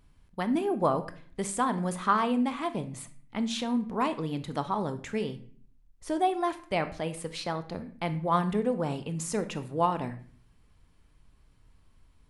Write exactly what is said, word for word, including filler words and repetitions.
When they awoke, the sun was high in the heavens and shone brightly into the hollow tree. So they left their place of shelter and wandered away in search of water.